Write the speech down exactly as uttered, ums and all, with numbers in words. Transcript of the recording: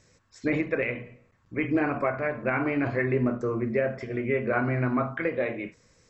ಸ್ನೇಹಿತರೆ, ವಿಜ್ಞಾನ ಪಾಠ ಗ್ರಾಮೀಣ ಹಳ್ಳಿ ಮತ್ತು ವಿದ್ಯಾರ್ಥಿಗಳಿಗೆ, ಗ್ರಾಮೀಣ ಮಕ್ಕಳಿಗಾಗಿ